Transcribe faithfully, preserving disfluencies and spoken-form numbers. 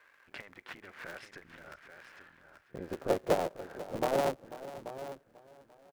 came to Keto Fest, and uh, he was a great guy. My own, my own, my own.